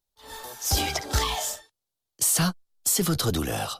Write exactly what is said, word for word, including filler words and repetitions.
Sud Presse. Ça, c'est votre douleur.